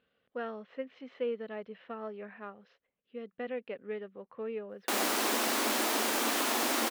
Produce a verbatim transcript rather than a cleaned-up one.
Well, since you say that I defile your house, you had better get rid of Okoyo as well.